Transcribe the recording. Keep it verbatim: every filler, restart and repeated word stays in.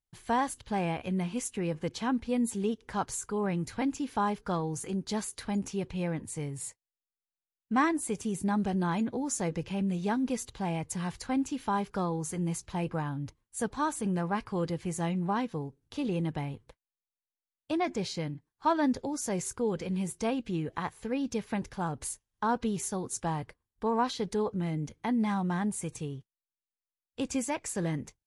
First player in the history of the Champions League Cup scoring twenty-five goals in just twenty appearances. Man City's number nine also became the youngest player to have twenty-five goals in this playground, surpassing the record of his own rival, Kylian Mbappé. In addition, Haaland also scored in his debut at three different clubs, R B Salzburg, Borussia Dortmund and now Man City. It is excellent,